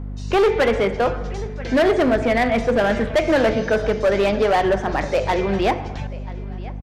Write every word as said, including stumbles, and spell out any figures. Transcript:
¿Qué les parece esto? ¿No les emocionan estos avances tecnológicos que podrían llevarlos a Marte algún día?